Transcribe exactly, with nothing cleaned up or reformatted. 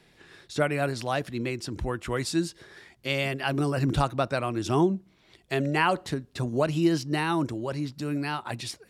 starting out his life, and he made some poor choices. And I'm going to let him talk about that on his own. And now to, to what he is now and to what he's doing now, I just